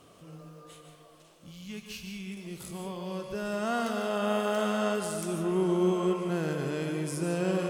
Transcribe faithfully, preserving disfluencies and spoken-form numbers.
یکی میخواد از رو نیزه